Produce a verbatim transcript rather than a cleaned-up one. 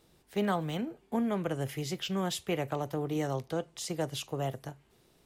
Finalment, un nombre de físics no espera que la teoria del tot siga descoberta.